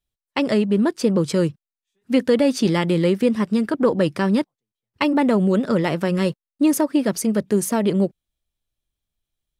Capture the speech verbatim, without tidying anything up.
Anh ấy biến mất trên bầu trời. Việc tới đây chỉ là để lấy viên hạt nhân cấp độ bảy cao nhất. Anh ban đầu muốn ở lại vài ngày, nhưng sau khi gặp sinh vật từ sao địa ngục,